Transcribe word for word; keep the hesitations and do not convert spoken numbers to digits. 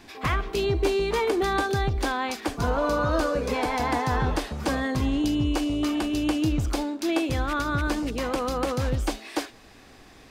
Happy birthday, Malachi. Oh yeah. Feliz cumpleaños.